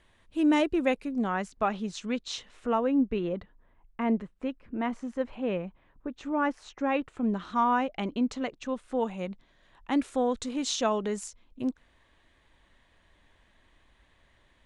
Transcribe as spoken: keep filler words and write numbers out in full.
He may be recognized by his rich, flowing beard and the thick masses of hair which rise straight from the high and intellectual forehead and fall to his shoulders in